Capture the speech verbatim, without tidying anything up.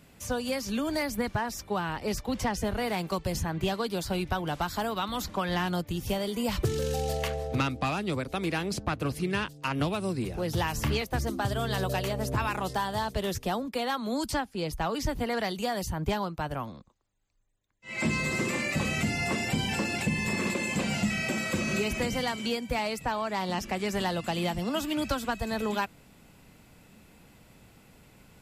Hoy es lunes de Pascua. Escuchas Herrera en COPE Santiago. Yo soy Paula Pájaro. Vamos con la noticia del día. Mampadaño Bertamiráns patrocina a Nova do Día. Pues las fiestas en Padrón, la localidad está abarrotada, pero es que aún queda mucha fiesta. Hoy se celebra el Día de Santiago en Padrón. Y este es el ambiente a esta hora en las calles de la localidad. En unos minutos va a tener lugar